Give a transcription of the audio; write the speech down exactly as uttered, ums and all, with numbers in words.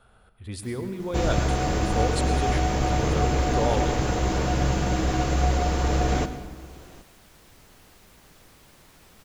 It is the only way out of a false position, without galling.